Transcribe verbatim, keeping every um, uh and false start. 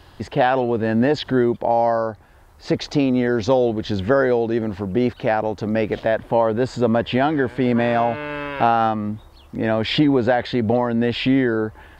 These cattle within this group are sixteen years old, which is very old even for beef cattle to make it that far. This is a much younger female. Um, you know, she was actually born this year,